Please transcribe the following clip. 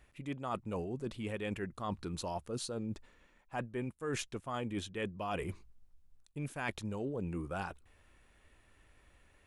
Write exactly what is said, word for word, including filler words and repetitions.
She did not know that he had entered Compton's office and had been first to find his dead body. In fact, no one knew that.